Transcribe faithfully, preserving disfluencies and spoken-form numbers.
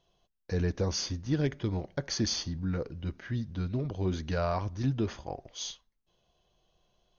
Elle est ainsi directement accessible depuis de nombreuses gares d'Île-de-France.